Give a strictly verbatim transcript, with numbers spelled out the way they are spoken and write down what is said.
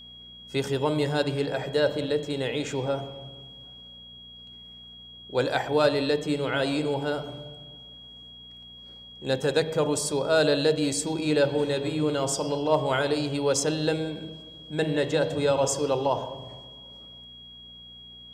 في خضم هذه الأحداث التي نعيشها والأحوال التي نعاينها نتذكر السؤال الذي سئله نبينا صلى الله عليه وسلم: ما النجاة يا رسول الله؟